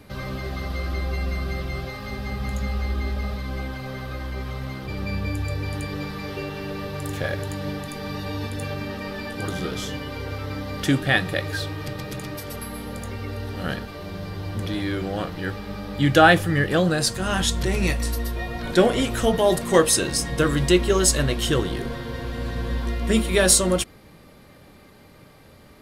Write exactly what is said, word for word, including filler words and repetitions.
Okay. What is this? Two pancakes. Alright. Do you want your... You die from your illness? Gosh, dang it. Don't eat kobold corpses. They're ridiculous and they kill you. Thank you guys so much.